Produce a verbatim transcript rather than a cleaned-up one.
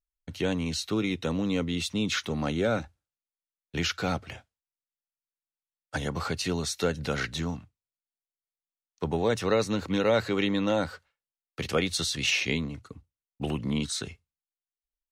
океане истории тому не объяснить, что моя — лишь капля. А я бы хотела стать дождем, побывать в разных мирах и временах, притвориться священником, блудницей.